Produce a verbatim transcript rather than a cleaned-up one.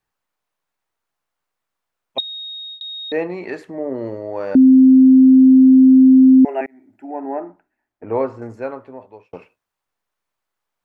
تاني اسمه اتنين واحد واحد اللي هو الزنزانة مئتين وحداشر.